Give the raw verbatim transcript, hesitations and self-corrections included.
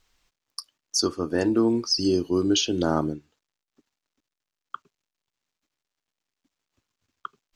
Zur Verwendung siehe römische Namen.